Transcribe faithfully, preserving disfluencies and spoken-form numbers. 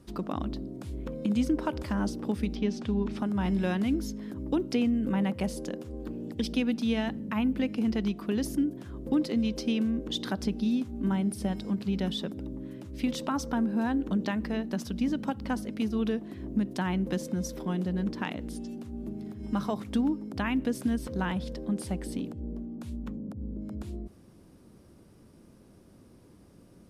aufgebaut. In diesem Podcast profitierst du von meinen Learnings und denen meiner Gäste. Ich gebe dir Einblicke hinter die Kulissen und in die Themen Strategie, Mindset und Leadership. Viel Spaß beim Hören und danke, dass du diese Podcast-Episode mit deinen Business-Freundinnen teilst. Mach auch du dein Business leicht und sexy.